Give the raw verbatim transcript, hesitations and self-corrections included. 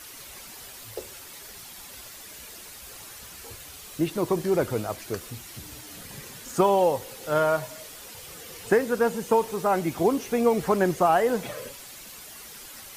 Nicht nur Computer können abstürzen. So, äh, sehen Sie, das ist sozusagen die Grundschwingung von dem Seil.